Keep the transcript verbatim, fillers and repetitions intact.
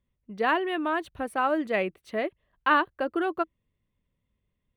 जालमे माछ फँसाओल जाइत छै आ ककरो ककरो